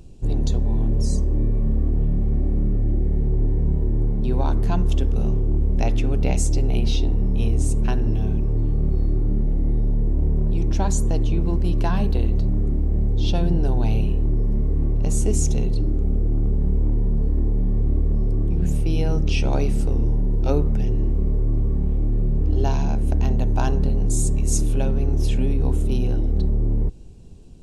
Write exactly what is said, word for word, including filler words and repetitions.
towards. You are comfortable that your destination is unknown. You trust that you will be guided, shown the way, assisted. You feel joyful, open. Love and abundance is flowing through your field.